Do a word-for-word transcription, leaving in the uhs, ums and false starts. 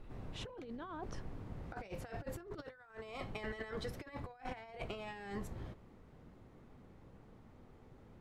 Surely not. Okay, so I put some glitter on it, and then I'm just gonna go ahead and